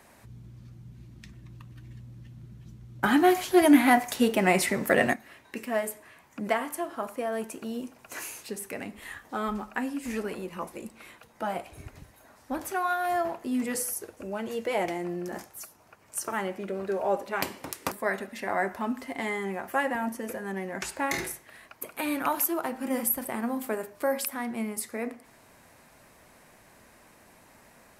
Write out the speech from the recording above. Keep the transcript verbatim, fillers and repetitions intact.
I'm actually gonna have cake and ice cream for dinner because that's how healthy I like to eat. Just kidding. Um, I usually eat healthy, but once in a while you just want to eat bad, and that's it's fine if you don't do it all the time. Before I took a shower, I pumped and I got five ounces, and then I nursed Pax. And also I put a stuffed animal for the first time in his crib.